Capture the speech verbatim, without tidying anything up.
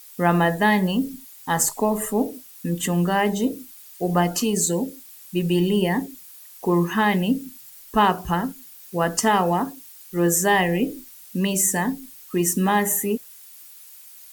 Ramadhani, askofu, mchungaji, ubatizo, Biblia, Qur'ani, papa, watawa, rozari, misa, Krismasi.